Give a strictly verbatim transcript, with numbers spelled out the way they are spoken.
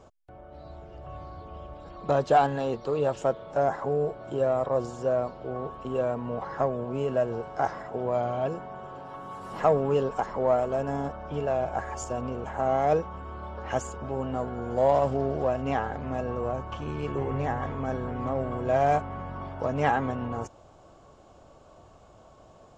Bacaannya itu ya Fattahu, ya Razzaqu, ya Muhawwilal ahwal, hawwil ahwalana ila ahsanil hal, hasbunallahu wa ni'mal wakilu, ni'mal maula wa ni'man nasir.